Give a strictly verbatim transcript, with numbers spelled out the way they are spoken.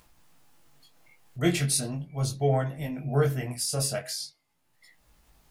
Richardson was born in Worthing, Sussex.